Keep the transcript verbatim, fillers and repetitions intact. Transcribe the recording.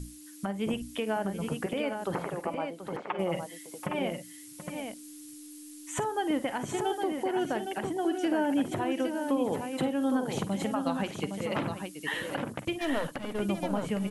混じりっ気があるのがグレーと白が混じってて、でそうなんですね。足のところだけ、足の内側に茶色と茶色のなんかしましまが入ってて、口にも茶色のごま塩み